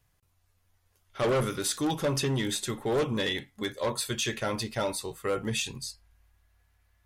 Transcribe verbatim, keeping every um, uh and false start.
However, the school continues to coordinate with Oxfordshire County Council for admissions.